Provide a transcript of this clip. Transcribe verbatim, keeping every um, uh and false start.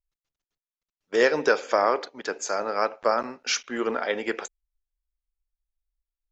Während der Fahrt mit der Zahnradbahn spüren einige Passagiere